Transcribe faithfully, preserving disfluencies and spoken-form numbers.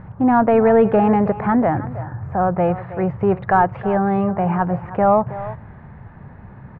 you know, they really gain independence. So they've received God's healing, they have a skill